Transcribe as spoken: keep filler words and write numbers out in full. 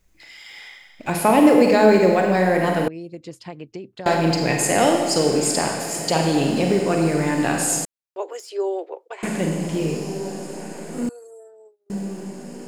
I find that we go either one way or another. We either just take a deep dive into ourselves or we start studying everybody around us. What was your, what, what happened with you?